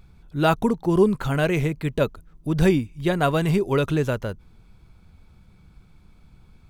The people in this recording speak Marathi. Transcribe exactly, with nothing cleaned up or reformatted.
लाकूड कोरून खाणारे हे कीटक उधई या नावानेही ओळखले जातात.